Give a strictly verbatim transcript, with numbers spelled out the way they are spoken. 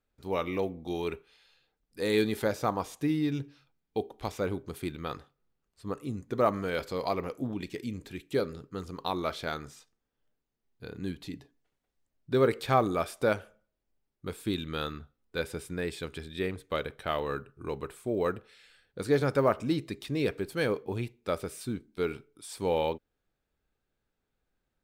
Våra loggor är ungefär samma stil och passar ihop med filmen. Så man inte bara möter alla de här olika intrycken, men som alla känns eh, nutid. Det var det kallaste med filmen The Assassination of Jesse James by the Coward Robert Ford. Jag ska erkänna att det har varit lite knepigt för mig att, att hitta så här supersvag